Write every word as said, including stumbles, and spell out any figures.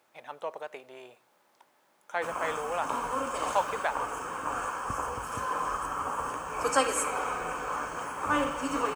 เห็นทำตัวปกติดีใครจะไปรู้ล่ะเขาคิดแบบ도착했어. 빨리 뒤집어.